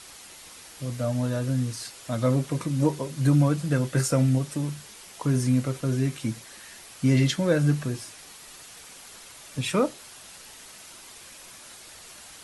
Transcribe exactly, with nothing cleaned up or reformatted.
Vou dar uma olhada nisso. Agora vou, vou deu uma outra ideia, vou pensar uma outra coisinha pra fazer aqui. E a gente conversa depois. Fechou?